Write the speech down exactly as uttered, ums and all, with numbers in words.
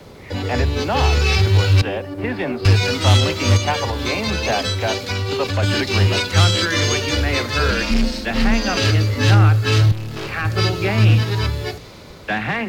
And it's not, Mister Bush said, his insistence on linking a capital gains tax cut to the budget agreement. Contrary to what you may have heard, the hang-up is not capital gains. The hang